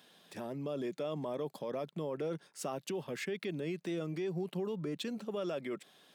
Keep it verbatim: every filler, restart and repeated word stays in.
ધ્યાનમાં લેતા મારો ખોરાકનો ઓર્ડર સાચો હશે કે નહીં તે અંગે હું થોડો બેચેન થવા લાગ્યો છું.